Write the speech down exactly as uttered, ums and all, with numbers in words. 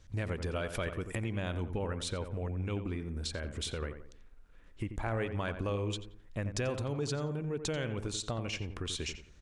Never did I fight with any man who bore himself more nobly than this adversary. He parried my blows and dealt home his own in return with astonishing precision.